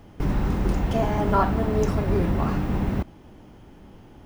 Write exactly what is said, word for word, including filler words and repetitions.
แกน็อตมันมีคนอื่นวะ